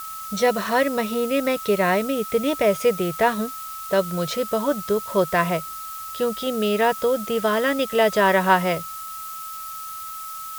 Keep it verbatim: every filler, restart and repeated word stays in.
जब हर महीने मैं किराए में इतने पैसे देता हूँ तब मुझे बहुत दुख होता है, क्योंकि मेरा तो दिवाला निकला जा रहा है।